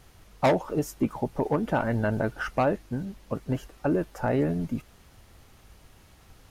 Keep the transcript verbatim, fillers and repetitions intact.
Auch ist die Gruppe untereinander gespalten und nicht alle teilen die